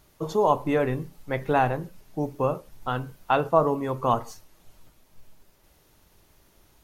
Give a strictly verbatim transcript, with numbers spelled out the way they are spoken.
He also appeared in McLaren, Cooper and Alfa Romeo cars.